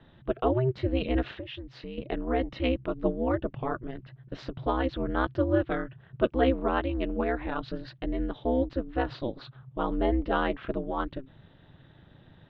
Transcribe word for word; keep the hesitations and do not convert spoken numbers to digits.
but owing to the inefficiency and red tape of the War Department, the supplies were not delivered, but lay rotting in warehouses and in the holds of vessels, while men died for the want of them.